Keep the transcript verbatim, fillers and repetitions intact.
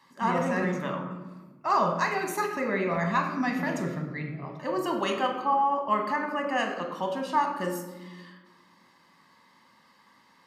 Out yes, of Greenville. Oh, I know exactly where you are. Half of my friends were from Greenville. It was a wake-up call or kind of like a, a culture shock because